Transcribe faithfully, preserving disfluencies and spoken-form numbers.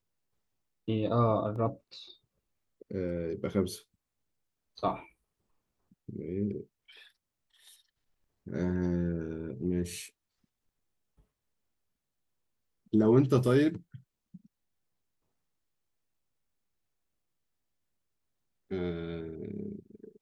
إيه، اه قربت. آه يبقى خمسة. صح. آه ماشي. لو انت طيب، آه